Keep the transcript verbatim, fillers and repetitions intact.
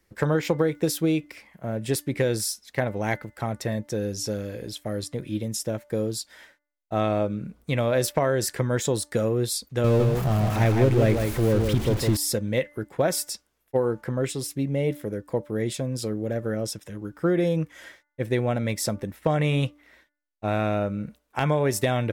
commercial break this week, uh, just because it's kind of lack of content as uh, as far as new Eden stuff goes. Um, you know, as far as commercials goes, though, uh, I would like, like for people to submit requests for commercials to be made for their corporations or whatever else, if they're recruiting, if they want to make something funny. Um, I'm always down to